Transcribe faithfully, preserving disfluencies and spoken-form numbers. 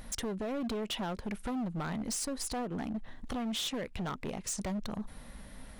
to a very dear childhood friend of mine is so startling that I am sure it cannot be accidental.